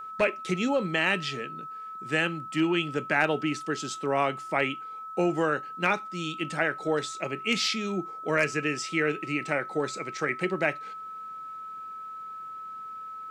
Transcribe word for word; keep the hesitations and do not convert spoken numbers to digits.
But can you imagine them doing the Battle Beast versus Throg fight over not the entire course of an issue, or as it is here, the entire course of a trade paperback,